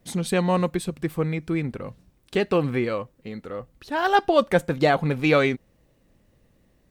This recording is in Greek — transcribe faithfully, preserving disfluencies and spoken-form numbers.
στην ουσία μόνο πίσω από τη φωνή του intro. Και των δύο intro. Ποια άλλα podcast, παιδιά, έχουν δύο intro?